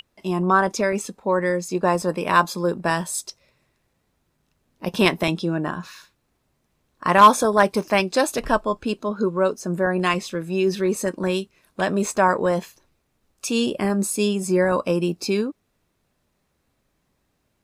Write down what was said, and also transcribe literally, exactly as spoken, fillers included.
and monetary supporters. You guys are the absolute best. I can't thank you enough. I'd also like to thank just a couple people who wrote some very nice reviews recently. Let me start with T M C zero eight two,